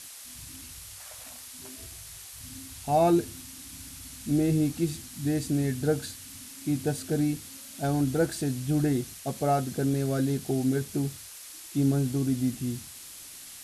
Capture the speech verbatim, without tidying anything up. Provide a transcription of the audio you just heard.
हाल में ही किस देश ने ड्रग्स की तस्करी एवं ड्रग्स से जुड़े अपराध करने वाले को मृत्यु की मंजूरी दी थी?